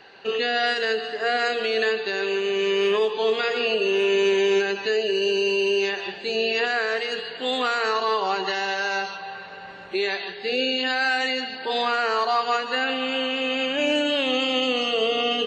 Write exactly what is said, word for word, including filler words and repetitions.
كانت آمنة مطمئنة يأتيها رزقها رغدا يأتيها رزقها رغدا من